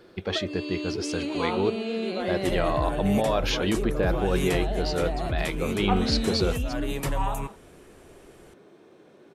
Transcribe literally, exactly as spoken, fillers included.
népesítették az összes bolygót. Tehát így a, a Mars, a Jupiter bolygói között, meg a Vénusz között